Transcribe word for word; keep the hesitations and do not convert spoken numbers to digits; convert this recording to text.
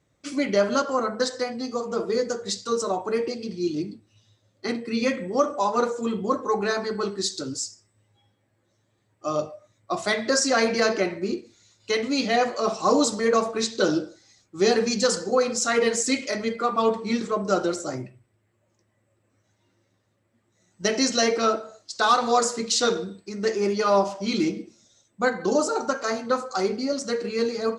If we develop our understanding of the way the crystals are operating in healing and create more powerful, more programmable crystals, uh, a fantasy idea can be, can we have a house made of crystal where we just go inside and sit and we come out healed from the other side? That is like a Star Wars fiction in the area of healing. But those are the kind of ideals that really have